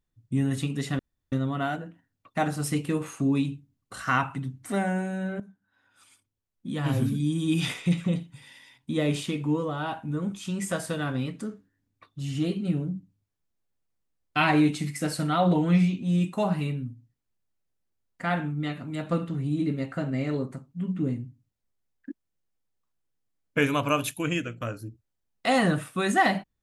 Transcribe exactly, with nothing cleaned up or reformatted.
E eu ainda tinha que deixar minha namorada. Cara, eu só sei que eu fui rápido. Pã. E aí. E aí chegou lá, não tinha estacionamento de jeito nenhum. Aí eu tive que estacionar longe e ir correndo. Cara, minha, minha panturrilha, minha canela, tá tudo doendo. Fez uma prova de corrida, quase. É, pois é.